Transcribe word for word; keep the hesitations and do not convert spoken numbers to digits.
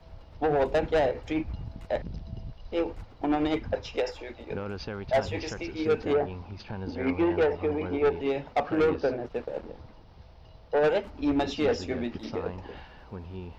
वो होता क्या है, ट्रीट उन्होंने एक अच्छी एसईओ की होती है। एसईओ किसकी की होती है, वीडियो की एसईओ भी की होती है अपलोड करने से पहले, और एक इमेज की एसईओ भी की होती है।